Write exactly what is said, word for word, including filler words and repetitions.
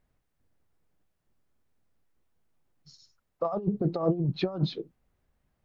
तारीख पे तारीख जज।